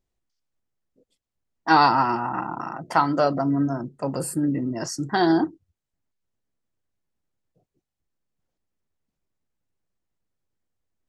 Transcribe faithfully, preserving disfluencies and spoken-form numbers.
Aa, tam da adamını, babasını dinliyorsun. Ha?